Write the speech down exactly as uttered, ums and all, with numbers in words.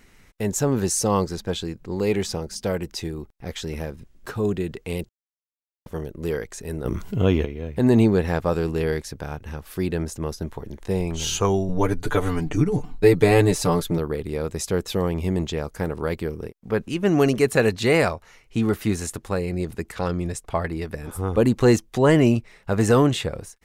And some of his songs, especially the later songs, started to actually have coded anti-government lyrics in them. Oh, yeah, yeah. And then he would have other lyrics about how freedom is the most important thing. So what did the government do to him? They banned his songs from the radio. They start throwing him in jail kind of regularly. But even when he gets out of jail, he refuses to play any of the Communist Party events. Uh-huh. But he plays plenty of his own shows.